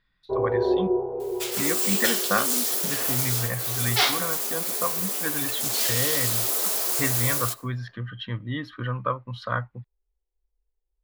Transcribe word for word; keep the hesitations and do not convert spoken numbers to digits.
história assim. E eu fiquei interessado nesse universo de leitura, né? Porque antes eu estava muito preso ali assistindo séries, revendo as coisas que eu já tinha visto, porque eu já não estava com saco